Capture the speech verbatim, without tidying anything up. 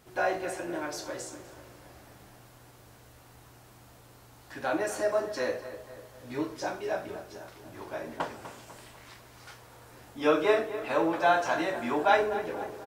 다이캐슬링 할 수가 있습니다. 그 다음에 세 번째 묘자입니다. 묘자. 묘가 있는 경우. 여기에 배우자 자리에 묘가 있는 경우.